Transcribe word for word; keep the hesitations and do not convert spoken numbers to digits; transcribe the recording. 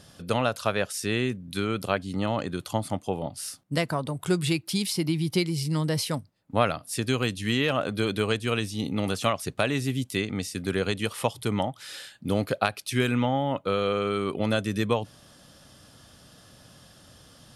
dans la traversée de Draguignan et de Trans-en-Provence. D'accord, donc l'objectif, c'est d'éviter les inondations. Voilà, c'est de réduire, de, de réduire les inondations. Alors, c'est pas les éviter, mais c'est de les réduire fortement. Donc, actuellement, euh, on a des débordements.